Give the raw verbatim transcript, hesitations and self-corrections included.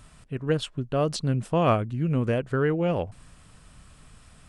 It rests with Dodson and Fogg. You know that very well.